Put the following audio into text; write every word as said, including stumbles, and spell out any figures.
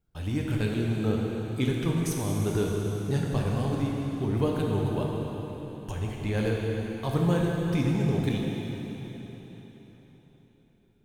വലിയ കടകളിൽ നിന്ന് ഇലക്ട്രോണിക്സ് വാങ്ങുന്നത് ഞാൻ പരമാവധി ഒഴിവാക്കാൻ നോക്കുക. പണി കിട്ടിയാല് അവന്മാര് തിരിഞ്ഞു നോക്കില്ല.